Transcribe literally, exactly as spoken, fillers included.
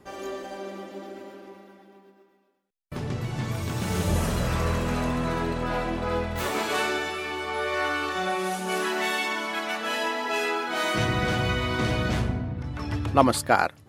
नमस्कार।